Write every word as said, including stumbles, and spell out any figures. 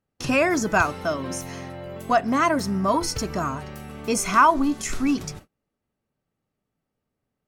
cares about those. What matters most to God is how we treat